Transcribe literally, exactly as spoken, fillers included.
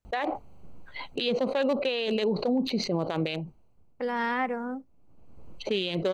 Y eso fue algo que le gustó muchísimo también. Claro. Sí, entonces